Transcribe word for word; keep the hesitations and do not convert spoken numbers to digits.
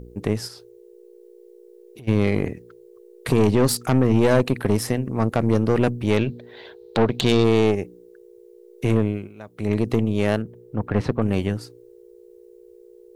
eh, que ellos a medida que crecen van cambiando la piel porque el- la piel que tenían no crece con ellos.